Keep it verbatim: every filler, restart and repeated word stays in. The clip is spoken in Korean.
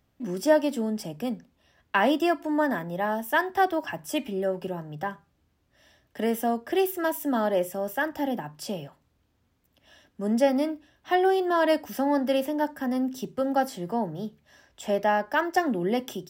무지하게 좋은 책은 아이디어뿐만 아니라 산타도 같이 빌려오기로 합니다. 그래서 크리스마스 마을에서 산타를 납치해요. 문제는 할로윈 마을의 구성원들이 생각하는 기쁨과 즐거움이 죄다 깜짝 놀래키기,